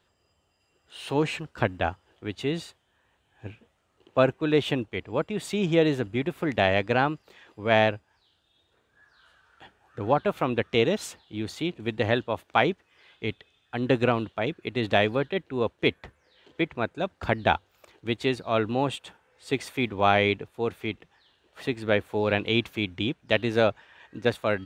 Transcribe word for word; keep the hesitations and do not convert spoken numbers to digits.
Shoshan Khadda, which is percolation pit. What you see here is a beautiful diagram where the water from the terrace, you see with the help of pipe, it underground pipe, it is diverted to a pit. Pit matlab khadda, which is almost six feet wide, four feet, six by four and eight feet deep. That is a, just for